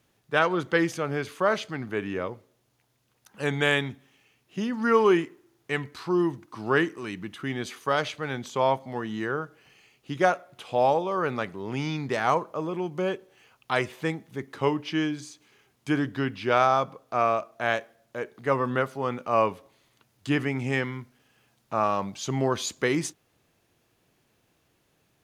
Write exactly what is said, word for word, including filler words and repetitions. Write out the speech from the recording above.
That was based on his freshman video. And then he really improved greatly between his freshman and sophomore year. He got taller and like leaned out a little bit. I think the coaches did a good job uh, at, at Governor Mifflin of giving him um, some more space.